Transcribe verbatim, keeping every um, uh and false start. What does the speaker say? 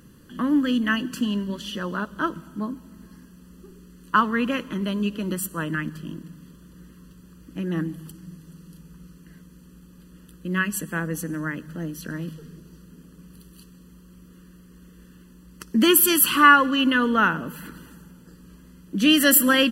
Only nineteen will show up. Oh, well, I'll read it and then you can display nineteen. Amen. Be nice if I was in the right place, right? This is how we know love. Jesus laid